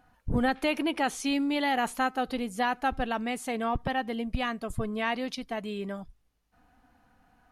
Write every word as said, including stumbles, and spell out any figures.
Una tecnica simile era stata utilizzata per la messa in opera dell'impianto fognario cittadino.